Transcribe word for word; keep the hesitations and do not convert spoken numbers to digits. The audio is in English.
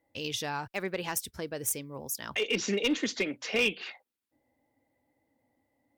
Asia. Everybody has to play by the same rules now. It's an interesting take